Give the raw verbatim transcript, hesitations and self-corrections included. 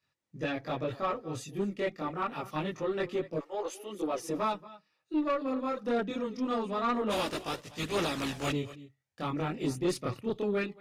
د کابل ښار اوسیدونکي کامران افغاني ټولنه کې پر نور ستونزو ورسېوا لوړ ولور د ډېرو نجونو او ځوانانو له واده پاتې کېدو لامل بولي. کامران اس بي اس پښتو ته وویل